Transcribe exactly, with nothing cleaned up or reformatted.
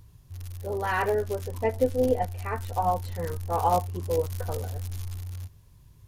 The latter was effectively a catch-all term for all people of color.